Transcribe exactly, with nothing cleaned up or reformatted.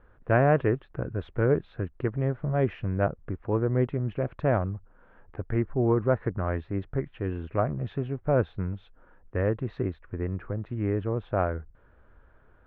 They added that the spirits had given information that before the mediums left town, the people would recognize these pictures as likenesses of persons there deceased within twenty years or so.